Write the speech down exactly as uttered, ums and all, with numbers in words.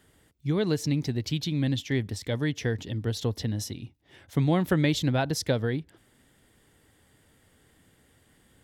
You're listening to the teaching ministry of Discovery Church in Bristol, Tennessee. For more information about Discovery,